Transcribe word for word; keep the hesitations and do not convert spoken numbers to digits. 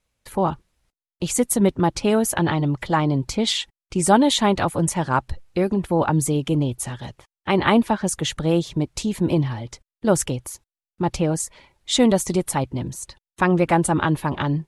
vor. Ich sitze mit Matthäus an einem kleinen Tisch, die Sonne scheint auf uns herab, irgendwo am See Genezareth. Ein einfaches Gespräch mit tiefem Inhalt. Los geht's. Matthäus, schön, dass du dir Zeit nimmst. Fangen wir ganz am Anfang an.